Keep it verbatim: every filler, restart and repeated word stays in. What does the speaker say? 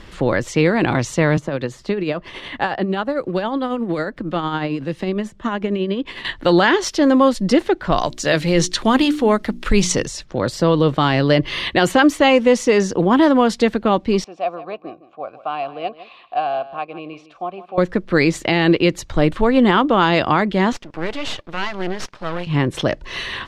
For us here in our Sarasota studio. Uh, another well-known work by the famous Paganini, the last and the most difficult of his twenty-four caprices for solo violin. Now, some say this is one of the most difficult pieces ever written for the violin, uh, Paganini's twenty-fourth caprice, and it's played for you now by our guest, British violinist Chloe Hanslip.